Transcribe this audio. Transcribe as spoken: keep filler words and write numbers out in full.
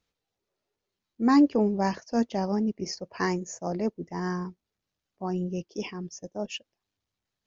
من که اون وقتا جوانی بیست و پنج ساله بودم با این یکی همصدا شدم.